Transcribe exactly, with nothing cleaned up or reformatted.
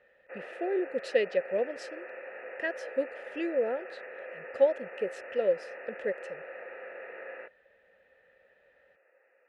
Before you could say Jack Robinson, Pat's hook flew around and caught in Kit's clothes and pricked him.